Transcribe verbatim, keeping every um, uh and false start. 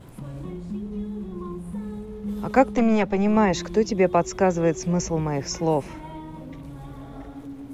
А как ты меня понимаешь? Кто тебе подсказывает смысл моих слов?